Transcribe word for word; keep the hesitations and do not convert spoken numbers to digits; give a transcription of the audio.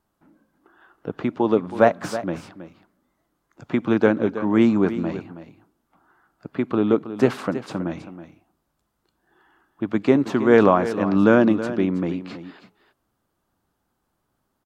the people that vex me, the people who don't agree with me, the people who look different to me. We begin to realize in learning to be meek